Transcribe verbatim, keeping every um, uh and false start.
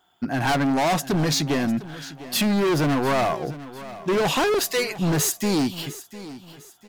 and having lost to Michigan two years in a row, the Ohio State mystique